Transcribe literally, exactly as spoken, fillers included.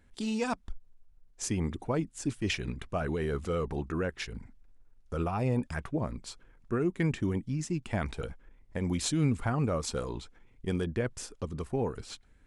"Gee-up!" seemed quite sufficient by way of verbal direction. The lion at once broke into an easy canter, and we soon found ourselves in the depths of the forest.